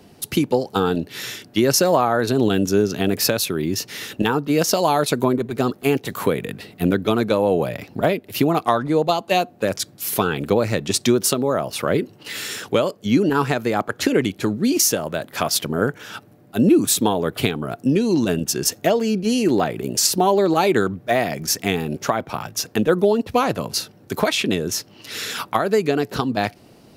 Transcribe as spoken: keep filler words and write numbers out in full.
people on D S L Rs and lenses and accessories. Now D S L Rs are going to become antiquated and they're going to go away, right? If you want to argue about that, that's fine. Go ahead. Just do it somewhere else, right? Well, you now have the opportunity to resell that customer a new smaller camera, new lenses, L E D lighting, smaller, lighter bags and tripods, and they're going to buy those. The question is, are they going to come back